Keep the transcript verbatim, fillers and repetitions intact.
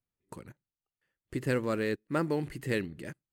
کنم. پیتر وارد، من با اون پیتر میگم.